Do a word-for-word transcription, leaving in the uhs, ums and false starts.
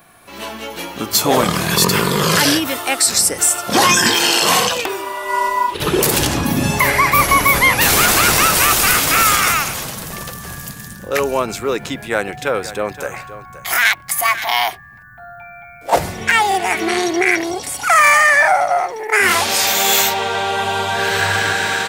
The Toy Master. I need an exorcist. Little ones really keep you on your toes, don't they? Cocksucker! I love my mommy so much.